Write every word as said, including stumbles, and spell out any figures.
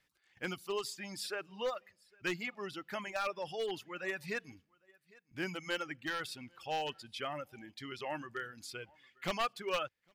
And the Philistines said, "Look, the Hebrews are coming out of the holes where they have hidden." Then the men of the garrison called to Jonathan and to his armor bearer and said, "Come up to us."